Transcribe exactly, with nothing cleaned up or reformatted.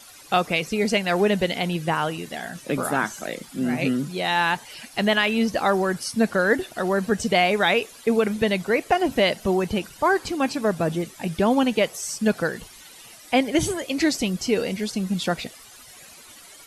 Okay, so you're saying there wouldn't have been any value there for Exactly. us, right? Mm-hmm. Yeah. And then I used our word snookered, our word for today, right? It would have been a great benefit, but would take far too much of our budget. I don't want to get snookered. And this is interesting, too. Interesting construction.